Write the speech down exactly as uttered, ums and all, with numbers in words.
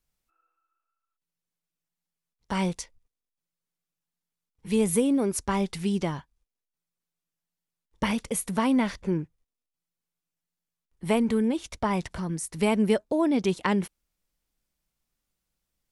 Bald. Wir sehen uns bald wieder. Bald ist Weihnachten. Wenn du nicht bald kommst, werden wir ohne dich anfangen.